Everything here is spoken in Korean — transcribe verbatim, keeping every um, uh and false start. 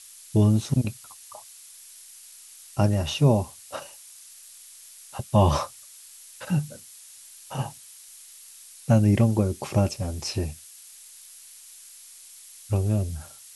원숭이. 아니야, 쉬워. 어, 나는 이런 거에 굴하지 않지. 그러면